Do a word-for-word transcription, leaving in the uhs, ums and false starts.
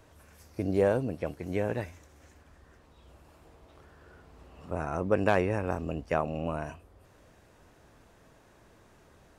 kinh giới, mình trồng kinh giới đây. Và ở bên đây là mình trồng